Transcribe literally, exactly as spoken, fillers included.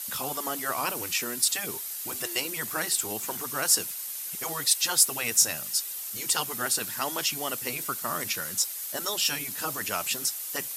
Call them on your auto insurance, too, with the Name Your Price tool from Progressive. It works just the way it sounds. You tell Progressive how much you want to pay for car insurance, and they'll show you coverage options that